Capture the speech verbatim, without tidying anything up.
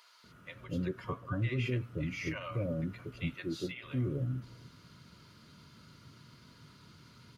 in which in the which congregation, the congregation is shown the completed sealing. sealing.